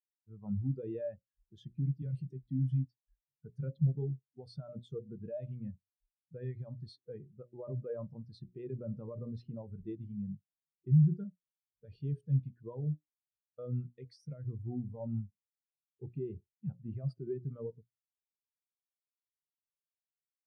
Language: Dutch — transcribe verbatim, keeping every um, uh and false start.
van hoe dat jij de security architectuur ziet, het threat model, wat zijn het soort bedreigingen dat je geantici- waarop dat je aan het anticiperen bent en waar dan misschien al verdedigingen in zitten. Dat geeft denk ik wel een extra gevoel van oké, okay, ja, die gasten weten met wat het